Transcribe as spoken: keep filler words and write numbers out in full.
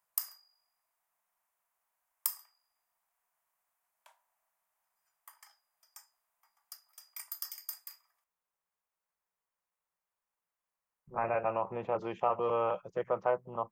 Nein, leider noch nicht. Also ich habe Attack on Titan noch